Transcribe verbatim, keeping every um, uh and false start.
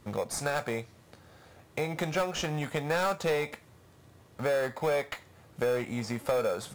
and call it snappy. In conjunction, you can now take very quick, very easy photos.